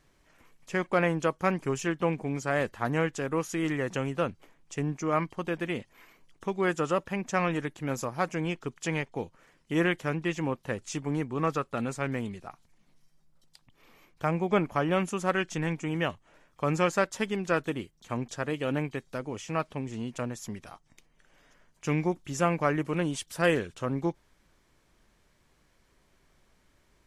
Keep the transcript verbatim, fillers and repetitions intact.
체육관에 인접한 교실동 공사에 단열재로 쓰일 예정이던 진주암 포대들이 폭우에 젖어 팽창을 일으키면서 하중이 급증했고 이를 견디지 못해 지붕이 무너졌다는 설명입니다. 당국은 관련 수사를 진행 중이며 건설사 책임자들이 경찰에 연행됐다고 신화통신이 전했습니다. 중국 비상관리부는 이십사일 전국